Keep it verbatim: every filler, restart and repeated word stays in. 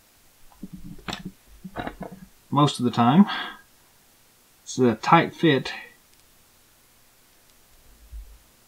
most of the time. It's a tight fit.